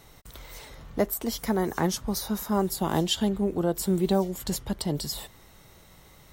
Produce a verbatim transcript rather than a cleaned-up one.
Letztlich kann ein Einspruchsverfahren zur Einschränkung oder zum Widerruf des Patentes führen.